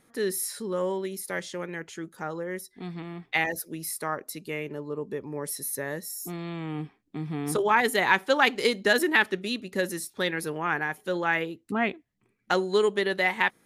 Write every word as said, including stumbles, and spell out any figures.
to slowly start showing their true colors mm-hmm. as we start to gain a little bit more success. Mm. Mm-hmm. So why is that? I feel like it doesn't have to be because it's Planters and Wine. I feel like right. a little bit of that happens